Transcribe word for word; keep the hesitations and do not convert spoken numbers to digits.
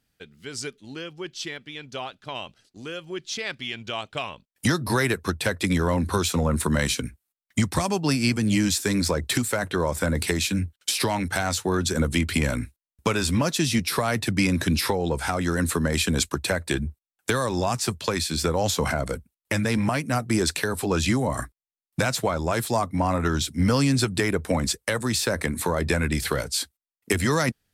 Visit live with champion dot com. live with champion dot com. You're great at protecting your own personal information. You probably even use things like two-factor authentication, strong passwords, and a V P N. But as much as you try to be in control of how your information is protected, there are lots of places that also have it, and they might not be as careful as you are. That's why LifeLock monitors millions of data points every second for identity threats. If your